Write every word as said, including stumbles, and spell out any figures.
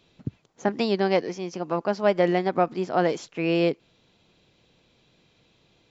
Something you don't get to see in Singapore, because why the landed properties all like straight.